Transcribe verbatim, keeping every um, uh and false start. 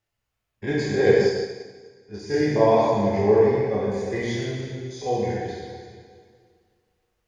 Due to this, the city lost the majority of its stationed soldiers.